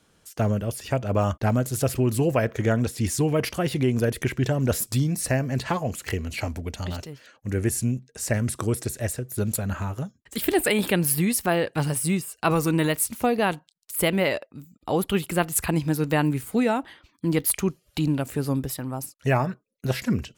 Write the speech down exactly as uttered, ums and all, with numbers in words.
es damit auf sich hat, aber damals ist das wohl so weit gegangen, dass die so weit Streiche gegenseitig gespielt haben, dass Dean Sam Enthaarungscreme ins Shampoo getan Richtig. hat. Und wir wissen, Sams größtes Asset sind seine Haare. Ich finde das eigentlich ganz süß, weil, was heißt süß, aber so in der letzten Folge hat Sam ja ausdrücklich gesagt, es kann nicht mehr so werden wie früher. Und jetzt tut Dean dafür so ein bisschen was. Ja, das stimmt.